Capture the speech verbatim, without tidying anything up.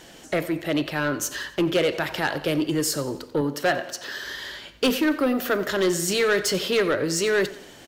every penny counts and get it back out again, either sold or developed. If you're going from kind of zero to hero, zero